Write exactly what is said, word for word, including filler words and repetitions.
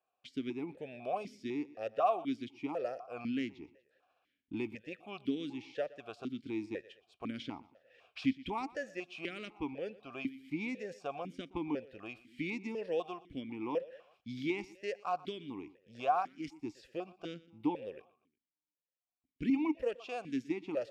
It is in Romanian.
să vedem cum Moise adaugă zeciuiala în lege. Leviticul douăzeci și șapte, versetul treizeci, spune așa: și toată zeciuiala pământului, fie din sămânța pământului, fie din rodul pomilor, este a Domnului. Ea este sfântă Domnului. Primul procent de zece la